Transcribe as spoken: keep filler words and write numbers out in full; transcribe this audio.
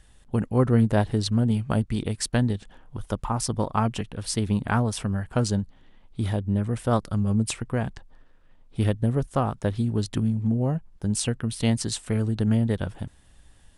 when ordering that his money might be expended with the possible object of saving Alice from her cousin, he had never felt a moment's regret. He had never thought that he was doing more than circumstances fairly demanded of him.